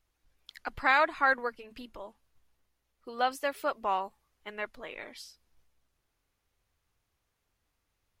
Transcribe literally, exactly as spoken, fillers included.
A proud, hard-working people, who loves their football and their players.